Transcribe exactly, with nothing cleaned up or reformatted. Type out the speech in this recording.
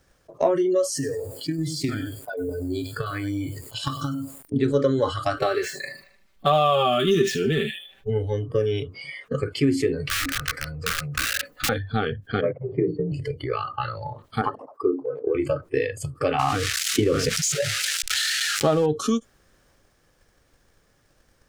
ありますよ。九州はにかい、博両方とも博多ですね。ああ、いいですよね。もう本当に、なんか九州の気分って感じなんで。はいはいはい。九州に来たときは、あの、はい、空港に降り立って、そこから移動しますね。はい、あの、空